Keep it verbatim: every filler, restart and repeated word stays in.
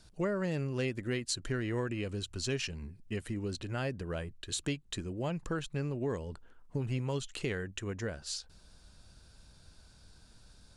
Wherein lay the great superiority of his position if he was denied the right to speak to the one person in the world whom he most cared to address?